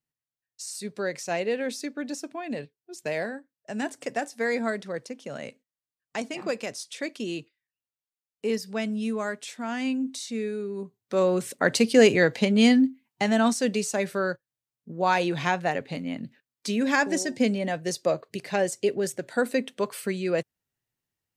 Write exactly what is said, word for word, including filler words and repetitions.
super excited or super disappointed. It was there. And that's that's very hard to articulate. I think yeah. what gets tricky is when you are trying to both articulate your opinion and then also decipher why you have that opinion. Do you have cool. this opinion of this book because it was the perfect book for you at